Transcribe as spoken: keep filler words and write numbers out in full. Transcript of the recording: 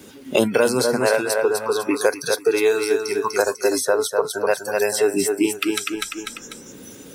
En rasgos generales podemos ubicar tres periodos de tiempo caracterizados por tener tendencias distintas.